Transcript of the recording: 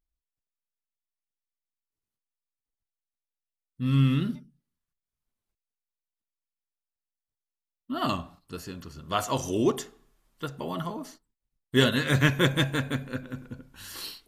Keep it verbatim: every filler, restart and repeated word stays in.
Mhm. Ah, das ist ja interessant. War es auch rot, das Bauernhaus? Ja, ne?